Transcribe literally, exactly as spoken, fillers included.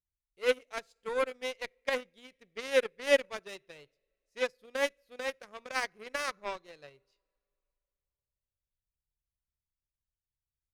एहि स्टोर में एकहि गीत बेर बेर बजैत अछि से सुनैत सुनैत हमरा घृणा भऽ गेल अछि।